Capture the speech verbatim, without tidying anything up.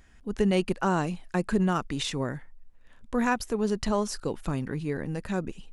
With the naked eye, I could not be sure. Perhaps there was a telescope finder here in the cubby.